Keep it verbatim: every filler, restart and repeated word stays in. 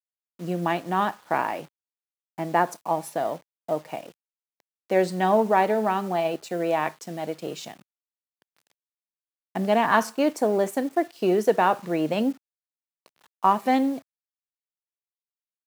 You might not cry, and that's also okay. There's no right or wrong way to react to meditation. I'm going to ask you to listen for cues about breathing. Often